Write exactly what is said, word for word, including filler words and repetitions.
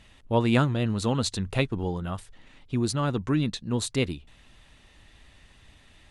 While the young man was honest and capable enough, he was neither brilliant nor steady.